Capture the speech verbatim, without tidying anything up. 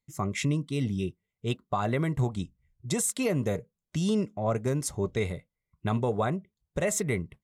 Functioning के लिए एक पार्लियामेंट होगी जिसके अंदर तीन ऑर्गन्स होते हैं। Number one president,